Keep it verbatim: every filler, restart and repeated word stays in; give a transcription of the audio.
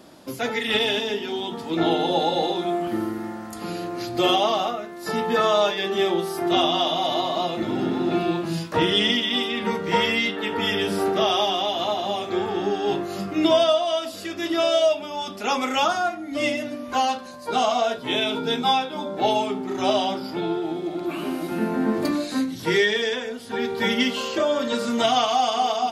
Согреют вновь, ждать тебя я не устану и любить не перестану. Ночью, днем и утром ранним так с надеждой на любовь брожу. Если ты еще не знаешь,